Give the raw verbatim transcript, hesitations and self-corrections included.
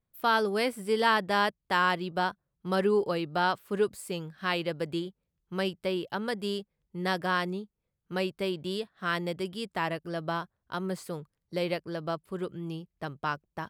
Imphal west ꯖꯤꯂꯥꯗ ꯇꯥꯔꯤꯕ ꯃꯔꯨꯑꯣꯏꯕ ꯐꯨꯔꯨꯞꯁꯤꯡ ꯍꯥꯏꯔꯕꯗꯤ ꯃꯩꯇꯩ ꯑꯃꯗꯤ ꯅꯥꯒꯥꯅꯤ, ꯃꯩꯇꯩꯗꯤ ꯍꯥꯟꯅꯗꯒꯤ ꯇꯥꯔꯛꯂꯕ ꯑꯃꯁꯨꯡ ꯂꯩꯔꯛꯂꯕ ꯐꯨꯔꯨꯞꯅꯤ ꯇꯝꯄꯥꯛꯇ꯫